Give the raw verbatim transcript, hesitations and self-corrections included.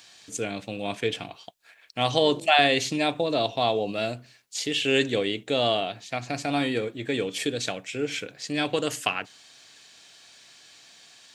自然风光非常好。然后在新加坡的话，我们其实有一个相相相当于有一个有趣的小知识，新加坡的法